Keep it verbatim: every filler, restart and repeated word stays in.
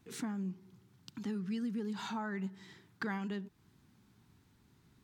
from the really, really hard ground of